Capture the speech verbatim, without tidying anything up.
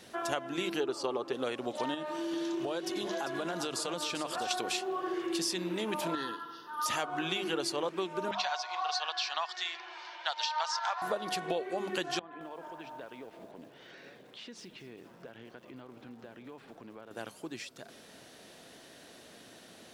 تبلیغ رسالات الهی رو بکنه باید این اولا از رسالات شناخت داشته باشه. کسی نمیتونه تبلیغ رسالات بدونه که از این رسالات شناختی نداشت. پس اول اینکه با عمق جان اینا رو خودش دریافت بکنه. کسی که در حقیقت اینا رو بتونه دریافت بکنه و در خودش